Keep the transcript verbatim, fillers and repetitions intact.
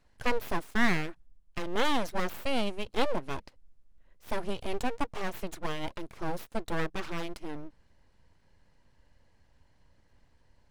Come so far, I may as well see the end of it. So he entered the passageway and closed the door behind him.